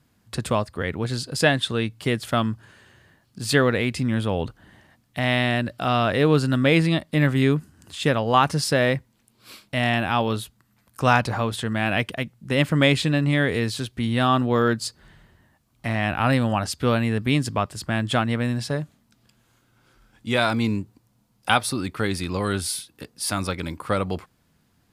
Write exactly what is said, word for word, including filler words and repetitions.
to twelfth grade, which is essentially kids from zero to eighteen years old. And uh, it was an amazing interview. She had a lot to say, and I was glad to host her, man. I, I, the information in here is just beyond words, and I don't even want to spill any of the beans about this, man. John, you have anything to say? Yeah, I mean, absolutely crazy. Laura's it sounds like an incredible